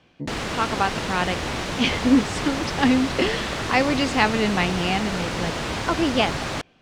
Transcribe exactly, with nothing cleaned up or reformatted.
talk about the product. And sometimes I would just have it in my hand and they'd be like, okay, yes,